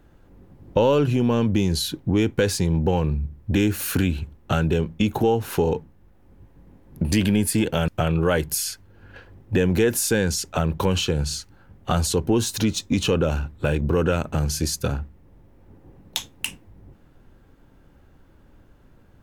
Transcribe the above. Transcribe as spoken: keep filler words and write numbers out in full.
All human beings wey person born dey free and dem equal for dignity and, and rights. Dem get sense and conscience and suppose treat each other like brother and sister.